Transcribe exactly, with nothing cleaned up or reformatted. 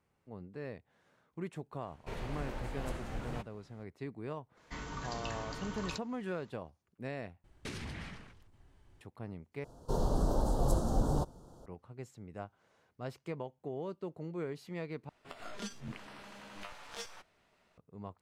건데 우리 조카 정말 대견하고 대견하다고 생각이 들고요. 아, 삼촌이 선물 줘야죠. 네, 조카님께 하도록 하겠습니다. 맛있게 먹고 또 공부 열심히 하길 바... 음악